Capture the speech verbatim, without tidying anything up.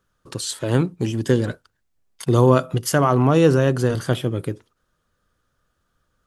بتغطس، فاهم؟ مش بتغرق. اللي هو متساب على المية زيك زي الخشبة كده.